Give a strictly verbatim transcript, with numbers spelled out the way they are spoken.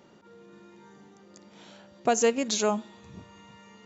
позови джо